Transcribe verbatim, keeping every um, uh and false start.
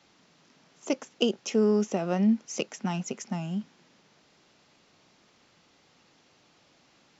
six eight two seven six nine six nine